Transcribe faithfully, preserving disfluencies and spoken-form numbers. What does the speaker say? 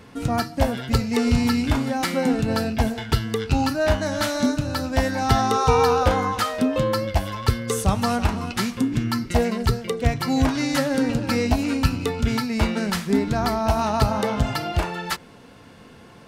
පටපිලි අබරන පුරන වෙලා සමන් පිච්ච කැකුලිය ගෙයි මිලින වෙලා